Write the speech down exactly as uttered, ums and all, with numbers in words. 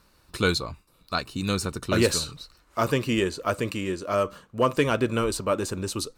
closer. Like, he knows how to close uh, yes. films. I think he is. I think he is. Uh, one thing I did notice about this, and this was